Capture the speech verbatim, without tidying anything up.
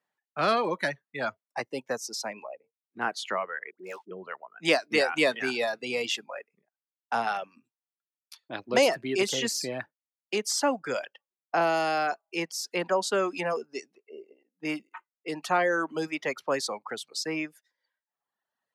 Oh, okay, yeah. I think that's the same lady. Not Strawberry, the older woman. Yeah, the, yeah, yeah, yeah. the uh, the Asian lady. Um, that looks man, to be the it's case, just yeah. it's so good. Uh, it's and also you know the the entire movie takes place on Christmas Eve.